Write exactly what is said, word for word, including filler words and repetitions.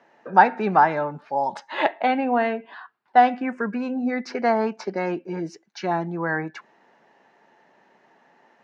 It might be my own fault. Anyway, thank you for being here today. Today is January twelfth.